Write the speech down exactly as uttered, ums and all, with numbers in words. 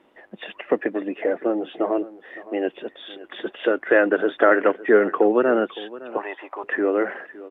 It's just for people to be careful in the snow. I mean, it's it's it's, it's a trend that has started up during COVID, and it's, it's probably if you go to other